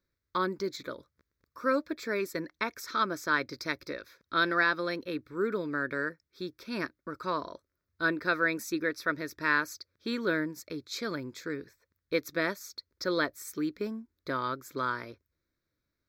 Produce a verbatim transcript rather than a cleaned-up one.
On digital, Crow portrays an ex-homicide detective, unraveling a brutal murder he can't recall. Uncovering secrets from his past, he learns a chilling truth. It's best to let sleeping dogs lie.